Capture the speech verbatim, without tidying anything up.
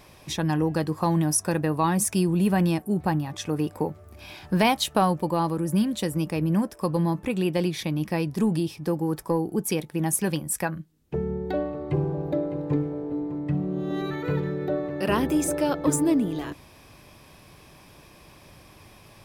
Naša naloga duhovne oskrbe v vojski je vlivanje upanja človeku. Več pa v pogovoru z njim čez nekaj minut, ko bomo pregledali še nekaj drugih dogodkov v cerkvi na Slovenskem. Radijska oznanila.